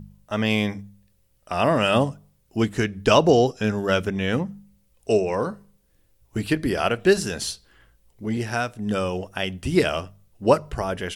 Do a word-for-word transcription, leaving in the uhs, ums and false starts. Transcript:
I mean, I don't know. We could double in revenue, or we could be out of business. We have no idea what projects